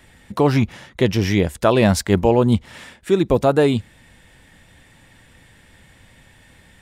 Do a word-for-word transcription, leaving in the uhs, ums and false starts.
koži, keďže žije v talianskej Boloni. Filippo Taddei.